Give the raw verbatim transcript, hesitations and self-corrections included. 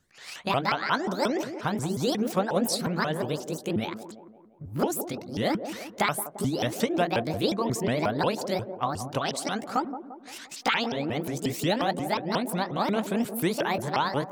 Ja, von anderen haben sie jeden von uns schon mal so richtig genervt. Wusstet ihr, dass die Erfinder der Bewegungsmelderleuchte aus Deutschland kommen? Steinl nennt sich die Firma, die seit neunzehnhundertneunundfünfzig als wahre